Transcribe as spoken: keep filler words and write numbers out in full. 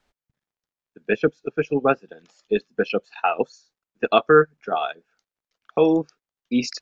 The bishop's official residence is the Bishop's House, The Upper Drive, Hove, East